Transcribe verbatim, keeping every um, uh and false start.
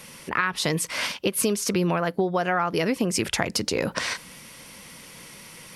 options. It seems to be more like, well, what are all the other things you've tried to do?